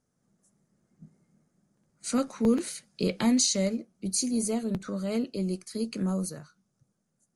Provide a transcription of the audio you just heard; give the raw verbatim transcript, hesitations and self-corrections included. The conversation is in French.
Focke-Wulf et Henschel utilisèrent une tourelle électrique Mauser.